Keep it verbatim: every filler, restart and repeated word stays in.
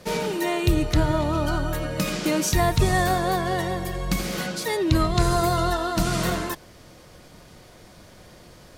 泪口丢下的承诺。